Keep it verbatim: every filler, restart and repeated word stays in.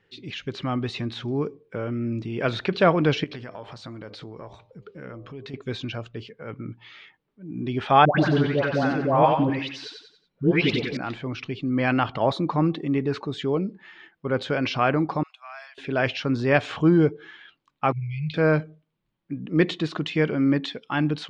Ich, ich spitze mal ein bisschen zu. Ähm, die, also es gibt ja auch unterschiedliche Auffassungen dazu, auch äh, politikwissenschaftlich. Ähm, die Gefahr ist natürlich, dass überhaupt nichts Wichtiges, in Anführungsstrichen, mehr nach draußen kommt in die Diskussion oder zur Entscheidung kommt, weil vielleicht schon sehr früh Argumente mitdiskutiert und mit einbezogen